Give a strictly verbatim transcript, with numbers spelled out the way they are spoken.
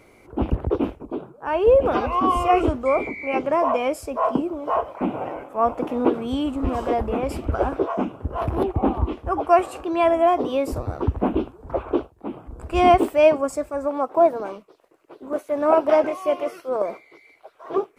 Aí, mano, se ajudou, me agradece aqui, né? Volta aqui no vídeo, me agradece, pá. Eu gosto que me agradeçam, mano. Porque é feio você fazer uma coisa, mano, e você não agradecer a pessoa. Não